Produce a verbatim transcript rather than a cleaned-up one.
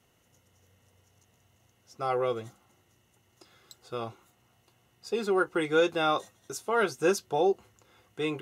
It's not rubbing. So seems to work pretty good. Now as far as this bolt being